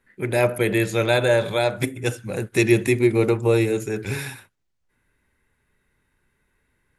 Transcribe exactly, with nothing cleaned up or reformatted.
Una venezolana rápida, más estereotípico no podía ser.